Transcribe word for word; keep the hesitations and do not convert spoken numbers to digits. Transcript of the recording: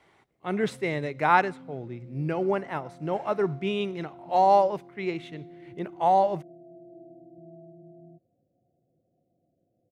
understand that God is holy. No one else, no other being in all of creation, in all of